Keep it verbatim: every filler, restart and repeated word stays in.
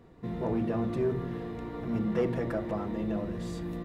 What we don't do, I mean, they pick up on, they notice.